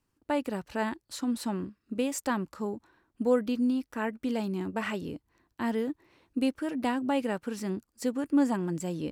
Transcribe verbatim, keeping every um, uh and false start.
बायग्राफ्रा सम सम बे स्टाम्पखौ बर'दिननि card बिलाइनो बाहायो आरो before डाक बायग्राफोरजों जोबोद मोजां मोनजायो।